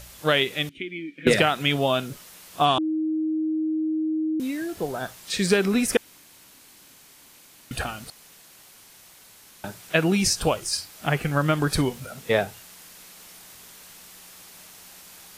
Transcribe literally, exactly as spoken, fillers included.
right? And Katie has yeah. gotten me one. Um, year the last she's at least got two times. At least twice. I can remember two of them. Yeah.